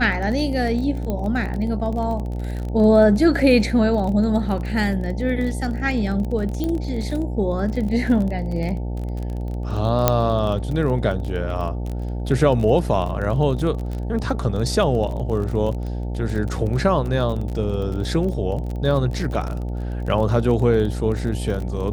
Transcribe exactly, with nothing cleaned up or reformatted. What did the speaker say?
买了那个衣服，我买了那个包包，我就可以成为网红那么好看的，就是像他一样过精致生活，就这种感觉啊，就那种感觉啊，就是要模仿，然后就因为他可能向往或者说就是崇尚那样的生活那样的质感，然后他就会说是选择